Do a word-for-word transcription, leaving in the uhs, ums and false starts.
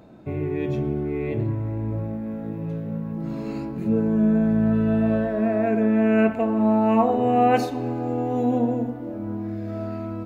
Vere pasu